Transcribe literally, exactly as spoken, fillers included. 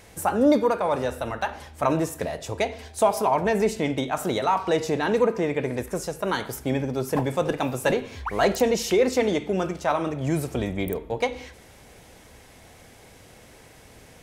అన్ని కూడా కవర్ చేస్తామన్నమాట from the scratch. Okay, so అసలు ఆర్గనైజేషన్ ఏంటి, అసలు ఎలా అప్లై చేయాలి అన్ని కూడా క్లియర్ కట్గా డిస్కస్ చేస్తాను. నాకు స్క్రీన్ మీదకి చూస్తే బిఫోర్ దట్ కంపల్సరీ లైక్ చేయండి, షేర్ చేయండి, ఎక్కువ మందికి చాలా మందికి యూజ్ఫుల్ ఈ వీడియో. ఓకే,